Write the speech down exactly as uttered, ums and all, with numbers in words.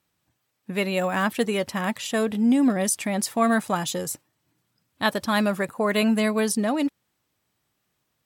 Video after the attack showed numerous transformer flashes. At the time of recording, there was no information